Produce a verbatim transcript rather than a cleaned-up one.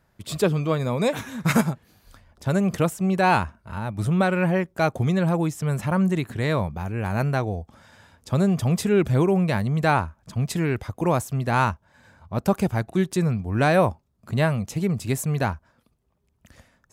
진짜 전두환이 나오네? 저는 그렇습니다. 아, 무슨 말을 할까 고민을 하고 있으면 사람들이 그래요. 말을 안 한다고. 저는 정치를 배우러 온 게 아닙니다. 정치를 바꾸러 왔습니다. 어떻게 바꿀지는 몰라요. 그냥 책임지겠습니다.